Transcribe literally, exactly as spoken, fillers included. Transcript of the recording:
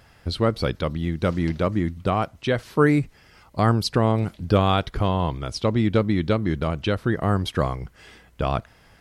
His website, w w w dot jeffrey armstrong dot com. That's w w w dot jeffrey armstrong dot com.